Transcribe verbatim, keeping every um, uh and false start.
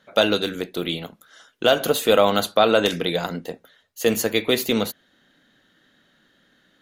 cappello del vetturino, l'altro sfiorò una spalla del brigante, senza che questi mostrasse